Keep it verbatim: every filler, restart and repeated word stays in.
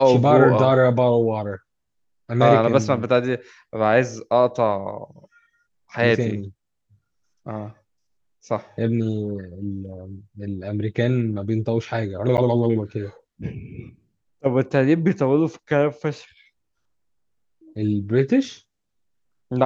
She او bought جو her اه daughter a bottle of water. آه، انا بسمع American. البتاع دي ببقى عايز اقطع حياتي. لساني. اه صح. يا ابني ال... الامريكان ما بينطوش حاجه كده. طب التانيين بيطولوا في الكلام فشخ. البريتش لا